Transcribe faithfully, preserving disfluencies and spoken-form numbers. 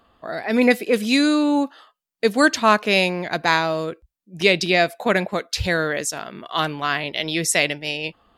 Or, I mean, if if you if we're talking about the idea of quote unquote terrorism online, and you say to me,